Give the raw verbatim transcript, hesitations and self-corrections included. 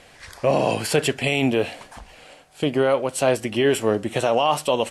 Oh, it was such a pain to figure out what size the gears were because I lost all the